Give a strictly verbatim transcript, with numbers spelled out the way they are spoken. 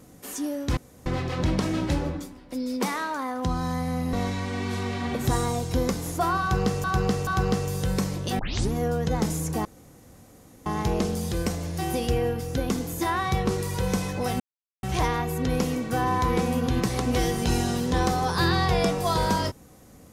You. And now I wonder if I could fall into the sky. Do you think time would pass me by? 'Cause you know I'd walk